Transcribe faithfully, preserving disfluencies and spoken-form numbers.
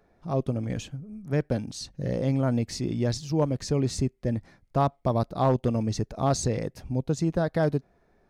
autonomous weapons englanniksi, ja suomeksi se olisi sitten tappavat autonomiset aseet, mutta siitä käytetään